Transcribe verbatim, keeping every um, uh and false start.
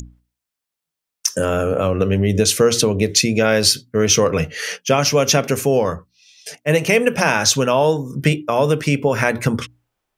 Uh, oh, let me read this first, so we'll get to you guys very shortly. Joshua chapter four. And it came to pass when all, all the people had completed